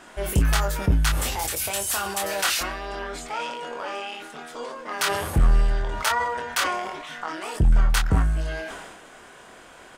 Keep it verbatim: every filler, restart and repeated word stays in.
If we close one, at the same time I love. Stay away from too long. Go to bed, I'll make a cup of coffee.